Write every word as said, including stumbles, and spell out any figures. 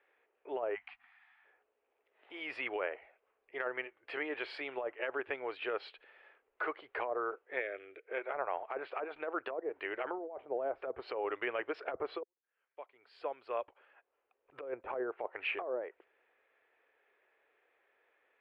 like, easy way. You know what I mean? To me, it just seemed like everything was just cookie cutter, and, and I don't know. I just I just never dug it, dude. I remember watching the last episode and being like, this episode fucking sums up the entire fucking shit. All right.